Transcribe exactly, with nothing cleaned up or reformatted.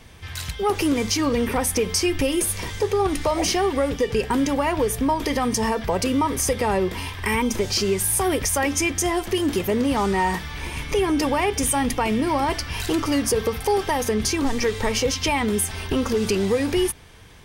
Rocking the jewel-encrusted two-piece, the blonde bombshell wrote that the underwear was moulded onto her body months ago, and that she is so excited to have been given the honour. The underwear, designed by Muad, includes over four thousand two hundred precious gems, including rubies,